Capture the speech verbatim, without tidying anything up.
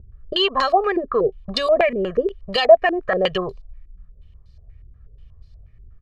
ఈ భవమునకు జోడనేది గడపన తనదు.